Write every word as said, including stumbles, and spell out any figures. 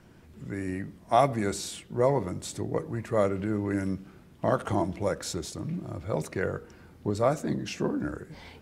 The obvious relevance to what we try to do in our complex system of healthcare was, I think, extraordinary.